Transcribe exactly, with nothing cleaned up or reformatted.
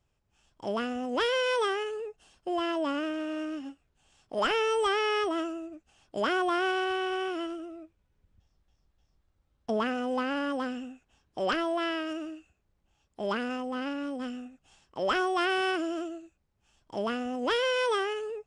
La la la, la la, la la la, la la, la la la, la la, la la la, la la, la la la,